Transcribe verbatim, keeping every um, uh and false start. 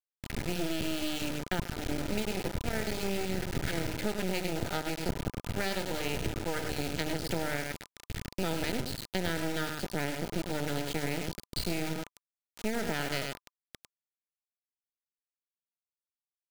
the meeting of the parties in Copenhagen was obviously incredibly important and historic moment, and I'm not surprised that people are really curious to hear about it.